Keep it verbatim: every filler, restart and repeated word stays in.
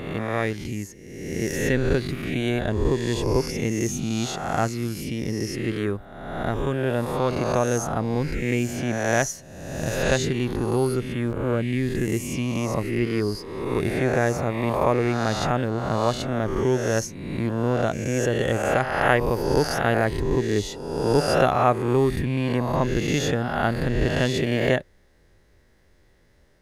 While it is simple to create and publish books in this niche, as you'll see in this video. one hundred forty dollars a month may seem less, especially to those of you who are new to this series of videos, but if you guys have been following my channel and watching my progress, you know that these are the exact type of books I like to publish. Books that have low to medium competition and can potentially get